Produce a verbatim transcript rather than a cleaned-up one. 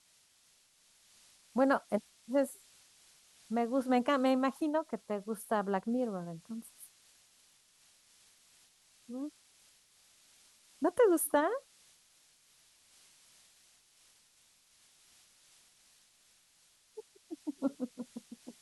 Bueno, entonces me gus- me, enca- me imagino que te gusta Black Mirror, entonces. ¿Mm? ¿No te gusta?